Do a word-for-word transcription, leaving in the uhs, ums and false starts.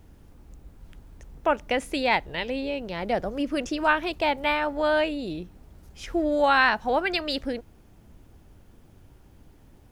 ปลดเกษียณอะไรอย่างเงี้ยเดี๋ยวต้องมีพื้นที่ว่างให้แกแน่เว้ยชัวร์เพราะว่ามันยังมีพื้น